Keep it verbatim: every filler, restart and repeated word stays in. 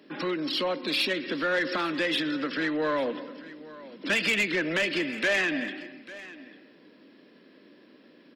Putin sought to shake the very foundations of the free world, thinking he could make it bend.